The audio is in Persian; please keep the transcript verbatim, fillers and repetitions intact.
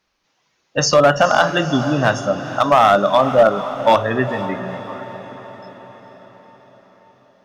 اصالتا اهل دوبلین هستم اما الان در قاهره زندگی می‌کنم.